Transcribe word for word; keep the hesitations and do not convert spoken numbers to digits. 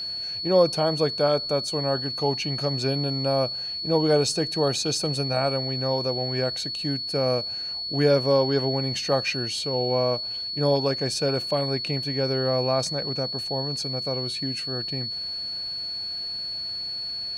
you know, at times like that, that's when our good coaching comes in, and uh, you know, we got to stick to our systems and that, and we know that when we execute, uh, we have uh, we have a winning structure. So uh, you know, like I said, it finally came together uh, last night with that performance, and I thought it was huge for our team.